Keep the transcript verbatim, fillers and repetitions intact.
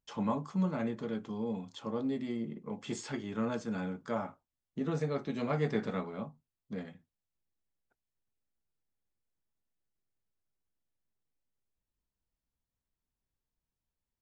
저만큼은 아니더라도 저런 일이 어, 비슷하게 일어나진 않을까, 이런 생각도 좀 하게 되더라고요. 네.